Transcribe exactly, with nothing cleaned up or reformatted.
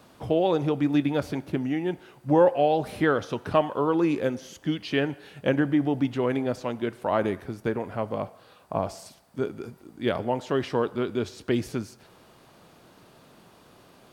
Cole, and he'll be leading us in communion. We're all here, so come early and scooch in. Enderby will be joining us on Good Friday because they don't have a, a the, the, yeah, long story short, the, the space is